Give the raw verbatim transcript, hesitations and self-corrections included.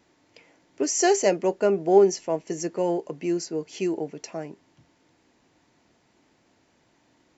bruises and broken bones from physical abuse will heal over time